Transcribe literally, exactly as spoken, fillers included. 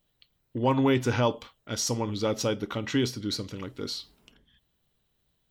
one way to help as someone who's outside the country is to do something like this.